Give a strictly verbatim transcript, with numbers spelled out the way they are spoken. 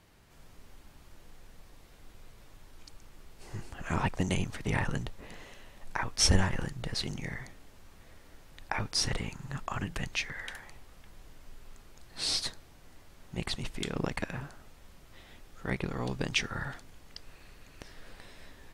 I like the name for the island. Outset Island, as in you're outsetting on adventure. Just makes me feel like a regular old adventurer.